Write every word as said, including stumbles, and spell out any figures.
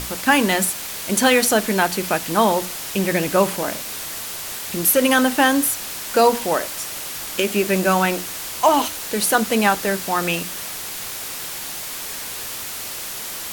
with kindness and tell yourself you're not too fucking old and you're going to go for it. If you're sitting on the fence, go for it. If you've been going, oh, there's something out there for me,